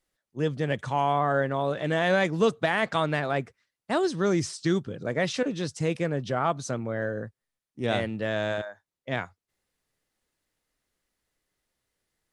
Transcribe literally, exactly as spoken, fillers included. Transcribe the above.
lived in a car and all. And I like look back on that, like that was really stupid. Like I should have just taken a job somewhere. Yeah. And uh, yeah.